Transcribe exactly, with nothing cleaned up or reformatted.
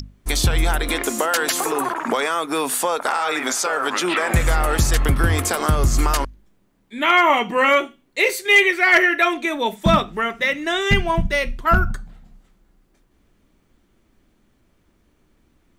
Can show you how to get the birds flu. Boy, I don't give a fuck. I'll even serve a Jew. That nigga out here sipping green, telling us his mom. Nah, bro. It's niggas out here don't give a fuck, bro. If that nun want that perk,